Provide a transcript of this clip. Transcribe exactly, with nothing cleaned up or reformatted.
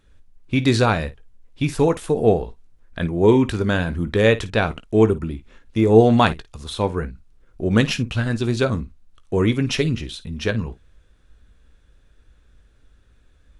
He desired, he thought for all, and woe to the man who dared to doubt audibly the all-might of the sovereign, or mention plans of his own, or even changes in general.